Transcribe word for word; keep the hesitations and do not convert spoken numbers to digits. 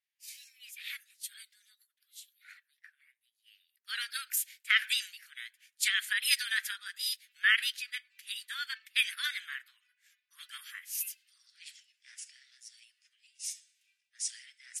فیلمی هر جای دنیا خودکشی همه کنن دیگه. پارادوکس تقدیم میکند جعفری دولت آبادی، مردی که به پیدا و پنهان مردم آگاه است.